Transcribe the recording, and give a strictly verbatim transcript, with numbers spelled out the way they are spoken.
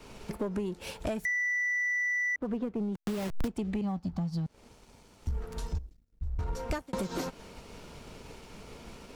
εκπομπή ε, εκπομπή για την υγεία και την ποιότητα ζωή. Κάθε τέτοιο.